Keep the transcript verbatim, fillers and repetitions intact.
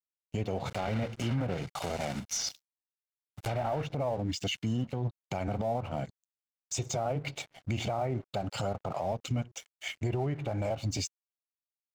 jedoch deine innere Kohärenz. Deine Ausstrahlung ist der Spiegel deiner Wahrheit. Sie zeigt, wie frei dein Körper atmet, wie ruhig dein Nervensystem